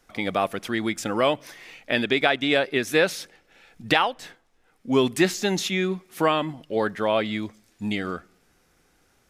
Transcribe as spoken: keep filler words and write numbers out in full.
talking about for three weeks in a row. And the big idea is this: doubt will distance you from or draw you nearer